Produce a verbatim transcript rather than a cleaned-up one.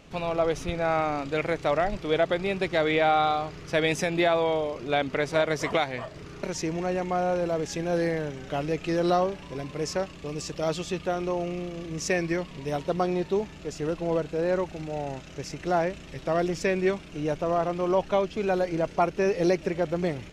Cuando la vecina del restaurante estuviera pendiente que había, se había incendiado la empresa de reciclaje. Recibimos una llamada de la vecina del alcalde aquí del lado, de la empresa, donde se estaba suscitando un incendio de alta magnitud que sirve como vertedero, como reciclaje. Estaba el incendio y ya estaba agarrando los cauchos y la, y la parte eléctrica también.